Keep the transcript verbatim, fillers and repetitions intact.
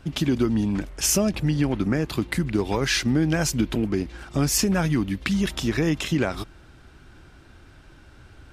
qui le domine. cinq millions de mètres cubes de roches menacent de tomber. Un scénario du pire qui réécrit la